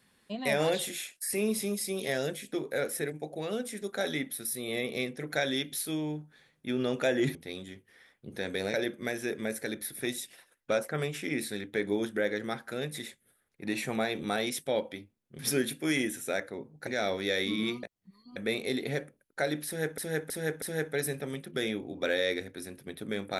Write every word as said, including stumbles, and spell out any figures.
Bem É legal, acho. antes, sim, sim, sim, é antes do, é, seria um pouco antes do Calypso, assim, é entre o Calypso e o não Calypso, entende? Então é bem legal, mas, é- mas Calypso fez basicamente isso, ele pegou os bregas marcantes e deixou mais, mais pop, foi tipo isso, saca? O legal, e aí é bem, ele, rep- Calypso, rep- rep- rep- representa muito bem o, o brega, representa muito bem o